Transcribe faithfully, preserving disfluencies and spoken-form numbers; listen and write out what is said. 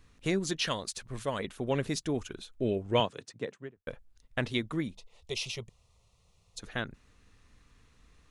Here was a chance to provide for one of his daughters, or rather to get rid of her, and he agreed that she should be of hand.